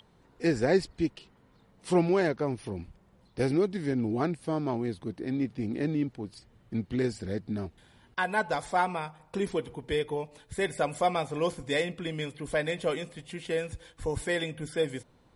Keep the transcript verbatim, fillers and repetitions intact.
As I speak, from where I come from, there's not even one farmer who has got anything, any imports in place right now. Another farmer, Clifford Kupeko, said some farmers lost their implements to financial institutions for failing to service.